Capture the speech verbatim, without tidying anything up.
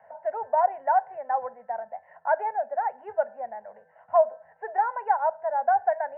ಭಾರಿ ಲಾಟರಿಯನ್ನ ಹೊಡೆದಿದ್ದಾರಂತೆ. ಅದೇನಂತರ ಈ ವರದಿಯನ್ನ ನೋಡಿ. ಹೌದು, ಸಿದ್ದರಾಮಯ್ಯ ಆಪ್ತರಾದ ಸಣ್ಣ